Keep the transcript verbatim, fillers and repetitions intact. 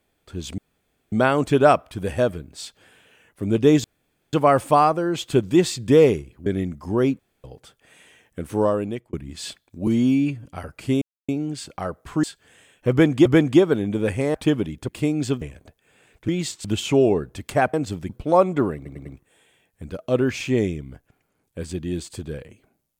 has mounted up to the heavens. From the days of our fathers to this day, we've been in great guilt. And for our iniquities, we, our kings, our priests, have been, give, been given into the hand of captivity to kings of the land, to priests of the sword, to captains of the plundering, and to utter shame as it is today.